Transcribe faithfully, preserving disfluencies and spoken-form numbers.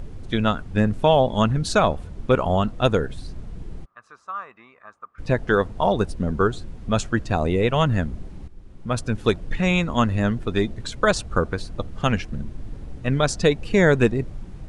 do not then fall on himself, but on others. And society, as the protector of all its members, must retaliate on him, must inflict pain on him for the express purpose of punishment, and must take care that it